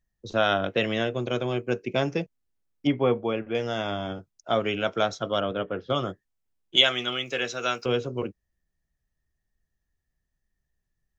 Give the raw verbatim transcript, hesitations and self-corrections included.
O sea, termina el contrato con el practicante y pues vuelven a abrir la plaza para otra persona. Y a mí no me interesa tanto eso porque